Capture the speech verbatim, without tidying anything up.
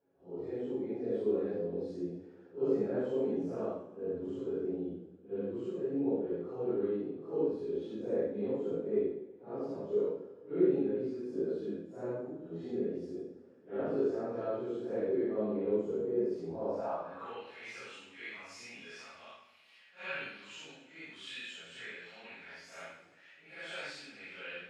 口天书影片说的那种东西，而且还说明一下冷读书的定义。冷读书的英文为 cold reading，cold 指的是在没有准备当场就 reading 的意思指的是占卜读心的意思。两者相加，就是在对方没有准备的情况下，能够推测出对方心里的想法。但冷读术并不是纯粹的通灵还是占卜，应该算是每个人